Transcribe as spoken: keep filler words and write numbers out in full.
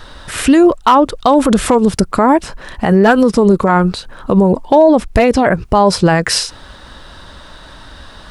flew out over the front of the cart and landed on the ground among all of Peter and Paul's legs.